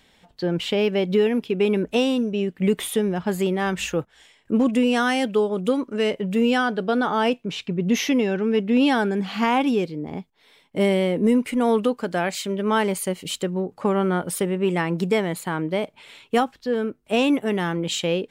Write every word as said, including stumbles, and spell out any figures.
yaptığım şey ve diyorum ki benim en büyük lüksüm ve hazinem şu. Bu dünyaya doğdum ve dünya da bana aitmiş gibi düşünüyorum ve dünyanın her yerine e, mümkün olduğu kadar, şimdi maalesef işte bu korona sebebiyle gidemesem de, yaptığım en önemli şey